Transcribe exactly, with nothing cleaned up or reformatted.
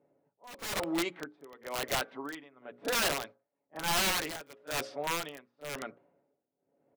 Well, about a week or two ago, I got to reading the material, and, and I already had the Thessalonian sermon